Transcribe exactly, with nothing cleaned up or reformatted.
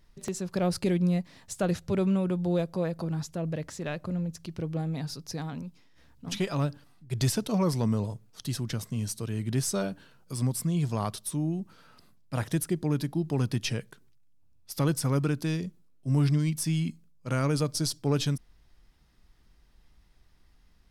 se v královské rodině staly v podobnou dobu, jako, jako nastal Brexit a ekonomické problémy a sociální. No. Počkej, ale kdy se tohle zlomilo v té současné historii? Kdy se z mocných vládců, prakticky politiků, političek, staly celebrity umožňující realizaci společenství?